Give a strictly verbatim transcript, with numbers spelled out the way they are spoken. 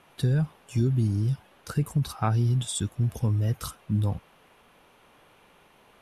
Docteur dut obéir, très contrarié de se compromettre dans